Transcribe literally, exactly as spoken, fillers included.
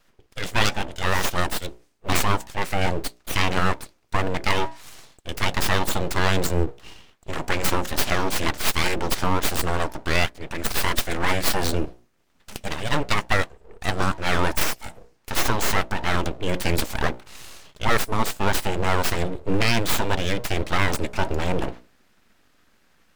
It's one of the, the last laps, myself, Cliffy and Shane Hart, Brendan McKay, you take yourself sometimes and you could bring yourself to skills, you get the stable courses and all out the break, and you bring the Sedgefield races, and you know, you don't get that a lot now. It's they're so separate now, the new teams are fine. Most, most first team now are saying, name some of the U team players and you couldn't name them.